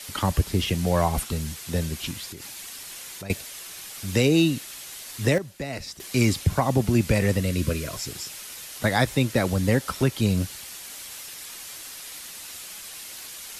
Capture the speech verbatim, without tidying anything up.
competition more often than the Chiefs do. Like, they, their best is probably better than anybody else's. Like, I think that when they're clicking,